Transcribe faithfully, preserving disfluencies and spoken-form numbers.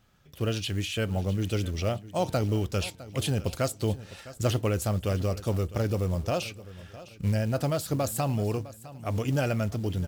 które rzeczywiście mogą być dość duże. O oknach był też odcinek podcastu, zawsze polecamy tutaj dodatkowy prajdowy montaż. Natomiast chyba sam mur, albo inne elementy budynku